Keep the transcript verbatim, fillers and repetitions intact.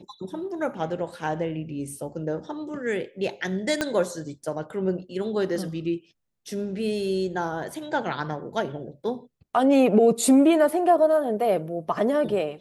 환불을 받으러 가야 될 일이 있어. 근데 환불이 안 되는 걸 수도 있잖아. 그러면 이런 거에 대해서 응. 미리 준비나 생각을 안 하고 가? 이런 것도? 아니, 뭐 준비나 생각은 하는데, 뭐 응. 만약에